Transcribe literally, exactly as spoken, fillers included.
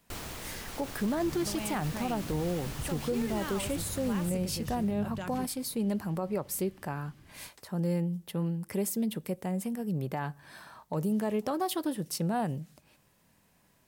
꼭 그만두시지 않더라도 조금이라도 쉴 수 있는 시간을 확보하실 수 있는 방법이 없을까? 저는 좀 그랬으면 좋겠다는 생각입니다. 어딘가를 떠나셔도 좋지만